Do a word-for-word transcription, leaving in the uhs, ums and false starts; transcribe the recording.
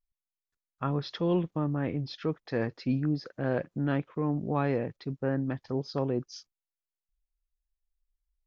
I was told by my instructor to use a nichrome wire to burn metal solids.